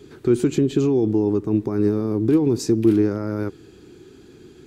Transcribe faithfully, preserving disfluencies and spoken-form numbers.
То есть очень тяжело было в этом плане. Бревна все были, а